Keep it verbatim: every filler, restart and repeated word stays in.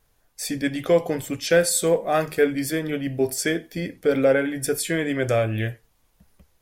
Si dedicò con successo anche al disegno di bozzetti per la realizzazione di medaglie.